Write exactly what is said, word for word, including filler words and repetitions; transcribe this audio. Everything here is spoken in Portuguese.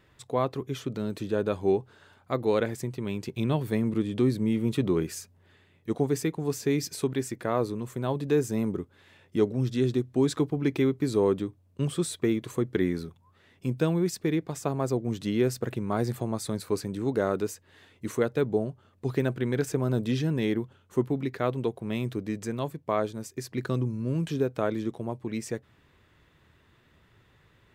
Os quatro estudantes de Idaho, agora recentemente em novembro de dois mil e vinte e dois. Eu conversei com vocês sobre esse caso no final de dezembro e alguns dias depois que eu publiquei o episódio, um suspeito foi preso. Então eu esperei passar mais alguns dias para que mais informações fossem divulgadas e foi até bom porque na primeira semana de janeiro foi publicado um documento de dezenove páginas explicando muitos detalhes de como a polícia